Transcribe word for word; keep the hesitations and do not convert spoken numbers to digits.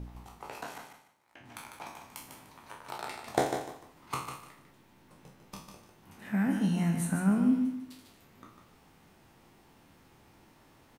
Hi, handsome.